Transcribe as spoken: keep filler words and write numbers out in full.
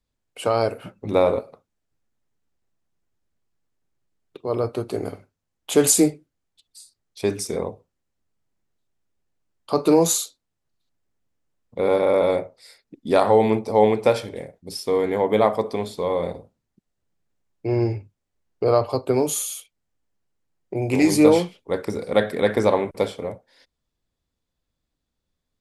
مش عارف. لا لا. ولا توتنهام. تشيلسي. تشيلسي اه. خط نص. آه، يعني هو منت... هو منتشر يعني، بس هو يعني هو بيلعب خط نص اه يعني. امم بيلعب خط نص. هو انجليزي هو. منتشر، ركز رك... ركز على منتشر آه.